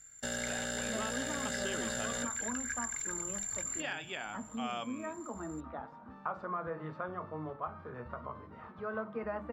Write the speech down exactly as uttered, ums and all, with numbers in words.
Más series, Yeah, yeah. Aquí um, como en mi casa. Hace más de diez años formo parte de esta familia. Yo lo quiero hacer.